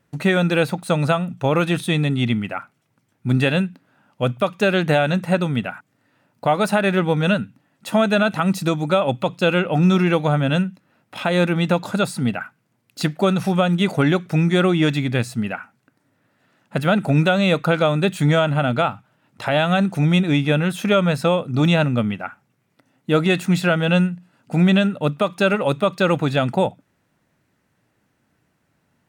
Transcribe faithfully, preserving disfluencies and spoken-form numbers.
국회의원들의 속성상 벌어질 수 있는 일입니다. 문제는 엇박자를 대하는 태도입니다. 과거 사례를 보면은 청와대나 당 지도부가 엇박자를 억누르려고 하면은 파열음이 더 커졌습니다. 집권 후반기 권력 붕괴로 이어지기도 했습니다. 하지만 공당의 역할 가운데 중요한 하나가 다양한 국민 의견을 수렴해서 논의하는 겁니다. 여기에 충실하면은 국민은 엇박자를 엇박자로 보지 않고